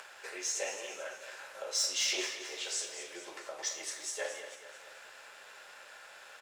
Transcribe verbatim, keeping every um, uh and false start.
христианина, священника, я сейчас имею в виду, потому что есть христиане